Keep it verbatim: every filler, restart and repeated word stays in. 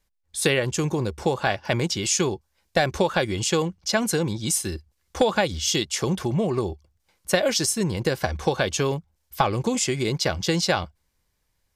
虽然中共的迫害还没结束，但迫害元凶江泽民已死，迫害已是穷途末路。在二十四年的反迫害中，法轮功学员讲真相，